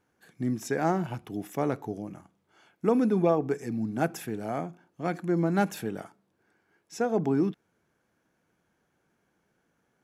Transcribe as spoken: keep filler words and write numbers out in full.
נמצאה התרופה לקורונה. לא מדובר באמונה תפלה, רק במנה תפלה. שר הבריאות